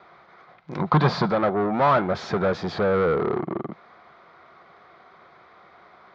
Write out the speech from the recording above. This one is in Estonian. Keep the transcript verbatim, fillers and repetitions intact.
kuidas seda nagu maailmas seda siis